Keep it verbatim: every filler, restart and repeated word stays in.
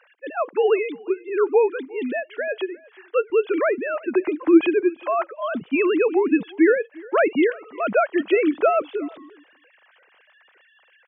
And how bullying was interwoven in that tragedy. Let's listen right now to the conclusion of his talk on healing a wounded spirit, right here on Doctor James Dobson.